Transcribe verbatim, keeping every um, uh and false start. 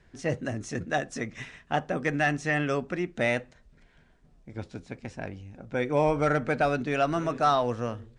C'est dans, c'est dans, c'est hasta que dansen lo pripet. Iko tutsa ke sabi. Pe o repetaban tu la mama causa.